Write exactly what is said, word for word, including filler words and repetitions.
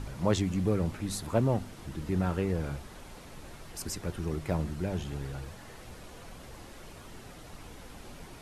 Moi j'ai eu du bol en plus, vraiment, de démarrer, euh, parce que c'est pas toujours le cas en doublage. Euh,